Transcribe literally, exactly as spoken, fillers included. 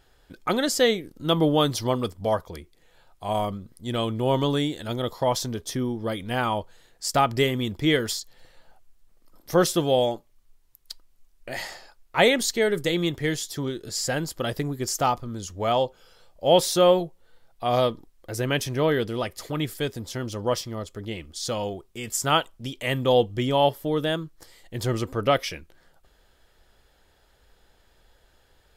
I'm going to say number one's run with Barkley. Um, you know, normally, and I'm going to cross into two right now, stop Dameon Pierce. First of all, I am scared of Dameon Pierce to a sense, but I think we could stop him as well. Also, uh, as I mentioned earlier, they're like twenty-fifth in terms of rushing yards per game. So it's not the end-all, be-all for them in terms of production.